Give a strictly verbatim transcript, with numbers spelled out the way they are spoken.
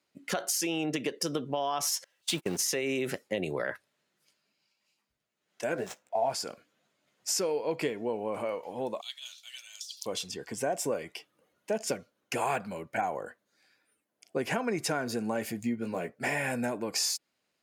cutscene to get to the boss. She can save anywhere. That is awesome. So, okay, whoa, whoa, whoa hold on. I got, I got to ask some questions here, because that's like, that's a God mode power. Like, how many times in life have you been like, man, that looks